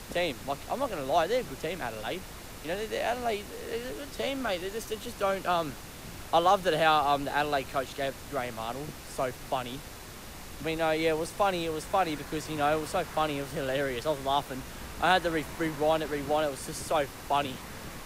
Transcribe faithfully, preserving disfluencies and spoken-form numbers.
team. Like, I'm not going to lie, they're a good team, Adelaide. You know, they're, they're Adelaide, they're a good team, mate. They just, they just don't, um, I loved it how, um, the Adelaide coach gave Graham Arnold. So funny. I mean, uh, yeah, it was funny, it was funny because, you know, it was so funny, it was hilarious. I was laughing. I had to re rewind it, rewind it, it was just so funny.